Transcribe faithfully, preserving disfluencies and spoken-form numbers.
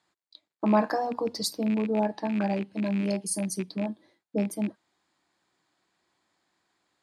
Hamarkadako testuinguru hartan garaipen handiak izan zituen beltzen aurkako borrokan.